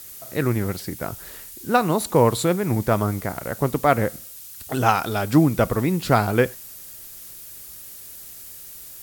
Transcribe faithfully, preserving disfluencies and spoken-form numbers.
e l'università. L'anno scorso è venuta a mancare. A quanto pare la, la giunta provinciale